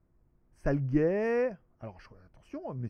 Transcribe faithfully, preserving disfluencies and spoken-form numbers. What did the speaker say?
Salguet. Alors, attention, mais